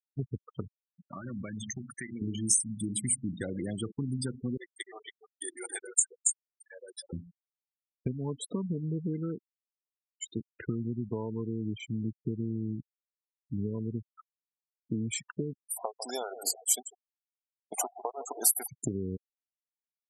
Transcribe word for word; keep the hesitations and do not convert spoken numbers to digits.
Aynen, bence çok teknolojisi gelişmiş bir ülke. Yani Japon deyince aklıma direkt teknolojik geliyor nedense. Hem o açıdan hem de böyle işte köyleri, dağları, yeşillikleri, dünyaları değişik ve farklı yani bizim için. Çok bana çok estetik geliyor.